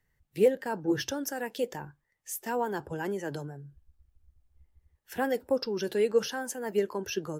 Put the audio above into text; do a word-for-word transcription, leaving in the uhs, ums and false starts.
Wielka, błyszcząca rakieta stała na polanie za domem. Franek poczuł, że to jego szansa na wielką przygodę.